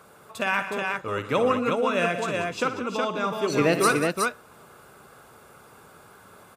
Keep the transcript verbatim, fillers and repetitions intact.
tackle, tackle or going into play action, action chucking the ball downfield. See that? See that?